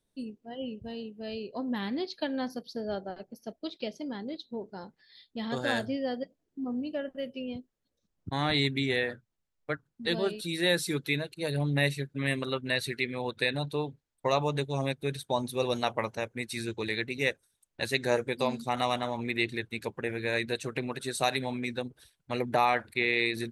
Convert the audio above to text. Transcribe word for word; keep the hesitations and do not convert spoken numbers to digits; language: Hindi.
वही वही वही, और मैनेज करना सबसे ज्यादा, कि सब कुछ कैसे मैनेज होगा। यहाँ तो तो है। आधी से ज्यादा मम्मी कर देती हैं। हाँ ये भी है। बट देखो वही। चीजें ऐसी होती है ना कि आज हम नए शिफ्ट में मतलब नए सिटी में होते हैं ना, तो थोड़ा बहुत देखो हमें तो रिस्पॉन्सिबल बनना पड़ता है अपनी चीजों को लेकर, ठीक है। ऐसे घर पे तो हम हम्म। खाना वाना मम्मी देख लेती, कपड़े वगैरह इधर छोटे मोटे चीज सारी मम्मी एकदम मतलब डांट के जिद